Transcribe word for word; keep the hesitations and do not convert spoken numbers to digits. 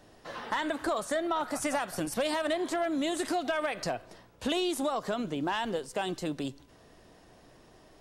And, of course, in Marcus's absence, we have an interim musical director. Please welcome the man that's going to be